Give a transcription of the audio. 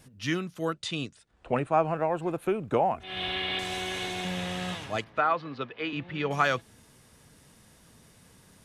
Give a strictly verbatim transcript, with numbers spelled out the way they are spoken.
June fourteenth. twenty-five hundred dollars worth of food gone. Like thousands of A E P Ohio